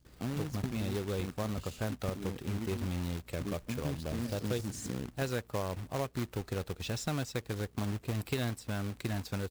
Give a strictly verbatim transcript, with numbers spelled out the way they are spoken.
azoknak milyen jogaik vannak a fenntartott intézményeikkel kapcsolatban. Tehát, hogy ezek az alapítókiratok és es em es-ek, ezek mondjuk ilyen kilencven-kilencvenöt